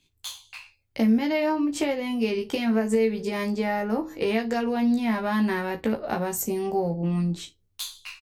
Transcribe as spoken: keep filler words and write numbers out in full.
Emmere y'omuceere ng'eriko enva z'ebijanjaalo eyaggalwa nnyo abaana abato abasinga obungi.